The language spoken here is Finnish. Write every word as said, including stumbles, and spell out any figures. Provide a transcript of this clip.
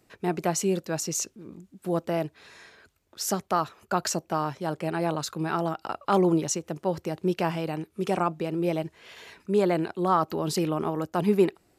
Meidän pitää siirtyä siis vuoteen sata kaksisataa jälkeen ajanlaskumme ala, alun ja sitten pohtia, että mikä heidän, mikä rabbien mielen, mielen laatu on silloin ollut. Tämä on hyvin